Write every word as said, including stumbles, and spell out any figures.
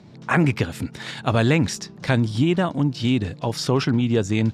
angegriffen. Aber längst kann jeder und jede auf Social Media sehen,